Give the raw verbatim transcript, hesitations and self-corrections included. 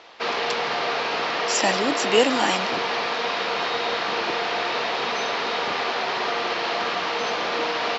салют сберлайн